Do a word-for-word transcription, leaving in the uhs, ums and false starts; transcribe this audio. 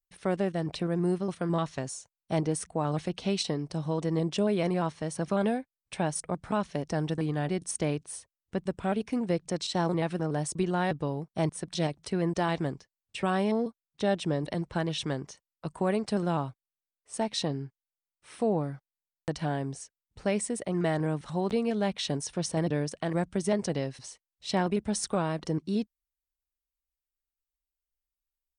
further than to removal from office, and disqualification to hold and enjoy any office of honor, trust or profit under the United States, but the party convicted shall nevertheless be liable and subject to indictment, trial, judgment and punishment, according to law. Section four. The times, places and manner of holding elections for senators and representatives shall be prescribed in each